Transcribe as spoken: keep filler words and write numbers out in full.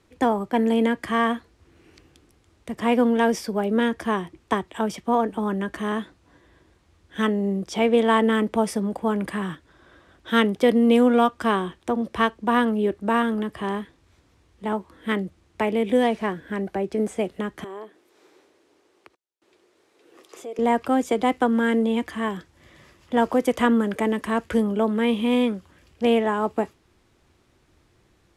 ต่อกันเลยนะคะตะไคร้ของเราสวยมากค่ะตัดเอาเฉพาะอ่อนๆนะคะหั่นใช้เวลานานพอสมควรค่ะหั่นจนนิ้วล็อกค่ะต้องพักบ้างหยุดบ้างนะคะแล้วหั่นไปเรื่อยๆค่ะหั่นไปจนเสร็จนะคะเสร็จแล้วก็จะได้ประมาณนี้ค่ะเราก็จะทำเหมือนกันนะคะผึ่งลมให้แห้งเวลาเอาไป